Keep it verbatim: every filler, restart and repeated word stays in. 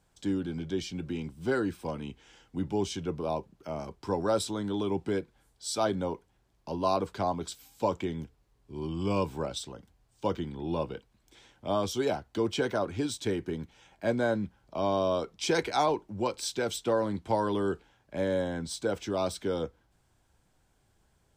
dude, in addition to being very funny. We bullshit about uh, pro wrestling a little bit. Side note, a lot of comics fucking love wrestling. Fucking love it. Uh, so yeah, go check out his taping, and then uh, check out what Steph Starling Parlor and Steph Juraska